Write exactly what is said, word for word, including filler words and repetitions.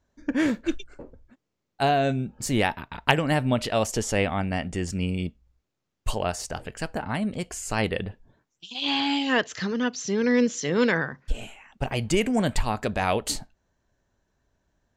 um. So yeah, I don't have much else to say on that Disney Plus stuff, except that I'm excited. Yeah, it's coming up sooner and sooner. Yeah, but I did want to talk about